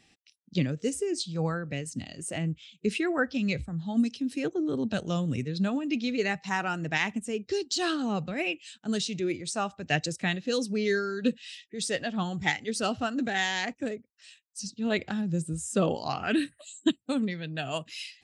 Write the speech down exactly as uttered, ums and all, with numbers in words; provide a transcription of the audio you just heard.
you know, this is your business. And if you're working it from home, it can feel a little bit lonely. There's no one to give you that pat on the back and say, good job, right? Unless you do it yourself, but that just kind of feels weird. If you're sitting at home, patting yourself on the back, like, you're like, oh, this is so odd. I don't even know.